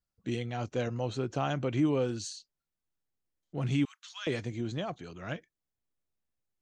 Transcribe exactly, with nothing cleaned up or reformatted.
being out there most of the time, but he was, when he would play, I think he was in the outfield, right?